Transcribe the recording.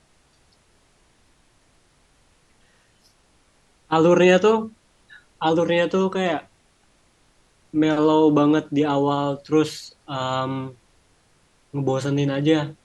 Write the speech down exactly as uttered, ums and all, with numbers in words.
Alurnya tuh alurnya tuh kayak mellow banget di awal, terus em, ngebosenin aja.